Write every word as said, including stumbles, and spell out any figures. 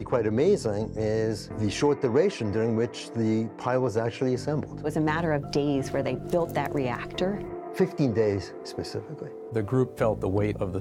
Quite amazing is the short duration during which the pile was actually assembled. It was a matter of days where they built that reactor. fifteen days specifically. The group felt the weight of the